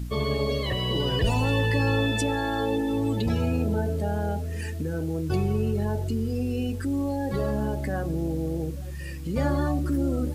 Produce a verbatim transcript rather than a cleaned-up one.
Walau kau jauh di mata, namun di hatiku ada kamu yang ku